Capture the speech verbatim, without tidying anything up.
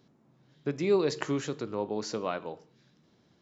The deal is crucial to Noble's survival.